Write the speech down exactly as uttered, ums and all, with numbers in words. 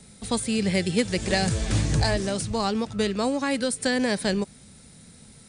تفاصيل هذه الذكرى. الأسبوع المقبل موعد استئناف